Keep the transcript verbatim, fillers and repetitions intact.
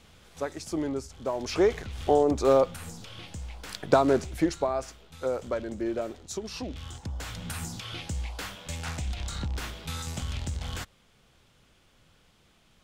Sag ich zumindest Daumen schräg und äh, damit viel Spaß äh, bei den Bildern zum Schuh.